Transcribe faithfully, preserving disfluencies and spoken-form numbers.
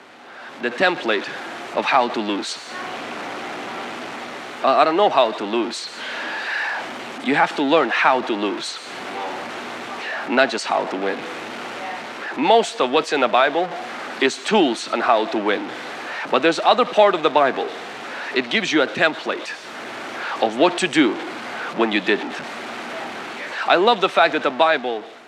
the template of how to lose. Uh, I don't know how to lose. You have to learn how to lose, not just how to win. Most of what's in the Bible is tools on how to win. But there's other part of the Bible. It gives you a template of what to do when you didn't. I love the fact that the Bible